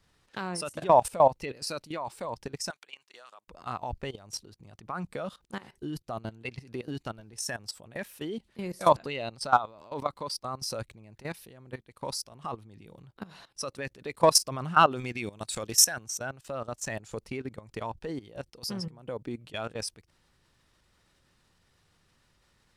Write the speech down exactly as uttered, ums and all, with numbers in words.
Ah, så, att jag får till, så att jag får till exempel inte göra A P I-anslutningar till banker utan en, utan en licens från F I. Återigen, så här, och vad kostar ansökningen till F I? Ja, men det, det kostar en halv miljon. Ah. Så att vet, det kostar man en halv miljon att få licensen för att sen få tillgång till A P I-et och sen mm. ska man då bygga respektive